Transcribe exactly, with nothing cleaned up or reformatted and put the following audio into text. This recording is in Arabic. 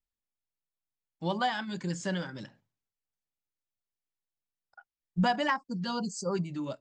والله يا عم كريستيانو يعملها. بقى بيلعب في الدوري السعودي دلوقتي.